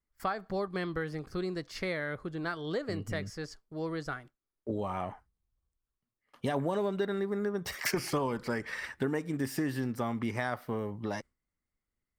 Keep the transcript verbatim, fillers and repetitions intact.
Five board members, including the chair, who do not live in mm-hmm. Texas, will resign. Wow. Yeah, one of them didn't even live in Texas, so it's like they're making decisions on behalf of like